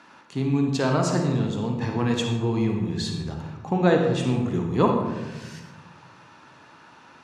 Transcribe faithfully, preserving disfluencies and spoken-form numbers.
긴 문자나 사진 전송은 백 원의 정보 이용료였습니다. 콩 가입하시면 무료고요.